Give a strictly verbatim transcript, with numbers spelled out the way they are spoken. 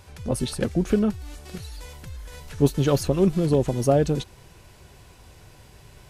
was ich sehr gut finde. Das, ich wusste nicht, ob es von unten ist oder von der Seite. Ich